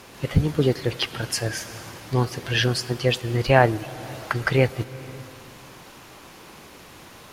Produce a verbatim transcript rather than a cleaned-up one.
Это не будет легкий процесс, но он сопряжен с надеждой на реальный, конкретный